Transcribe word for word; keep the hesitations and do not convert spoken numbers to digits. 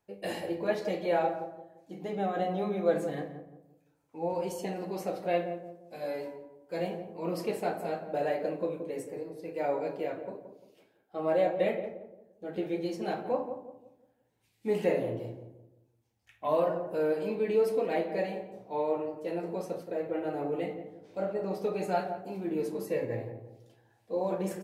Request है कि आप जितने भी हमारे न्यू व्यूवर्स हैं वो इस चैनल को सब्सक्राइब करें और उसके साथ साथ बेल आइकन को भी प्रेस करें। उससे क्या होगा कि आपको हमारे अपडेट नोटिफिकेशन आपको मिलते रहेंगे। और इन वीडियोस को लाइक करें और चैनल को सब्सक्राइब करना ना भूलें और अपने दोस्तों के साथ इन वीडियोस को शेयर करें। तो डिस्क